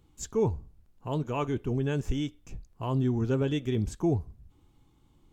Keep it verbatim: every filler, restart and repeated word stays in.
Sko. Han ga guttungen en fik. Han gjorde det vel i Grimsko.